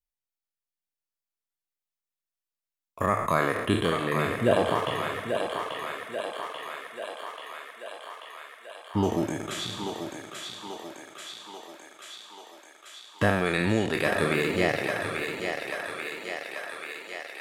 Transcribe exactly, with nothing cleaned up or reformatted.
Rakkaille tytöilleni ja opatille. Luku yksi. Tämmöinen multikäyttävien järjä.